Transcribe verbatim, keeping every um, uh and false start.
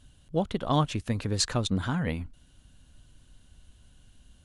What did Archie think of his cousin Harry?